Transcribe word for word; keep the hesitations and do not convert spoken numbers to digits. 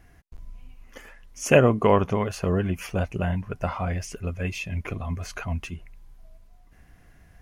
Cerro Gordo is a really flat land with the highest elevation in Columbus County.